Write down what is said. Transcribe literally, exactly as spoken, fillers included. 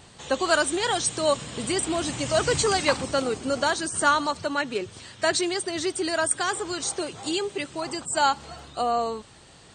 Такого размера, что здесь может не только человек утонуть, но даже сам автомобиль. Также местные жители рассказывают, что им приходится э,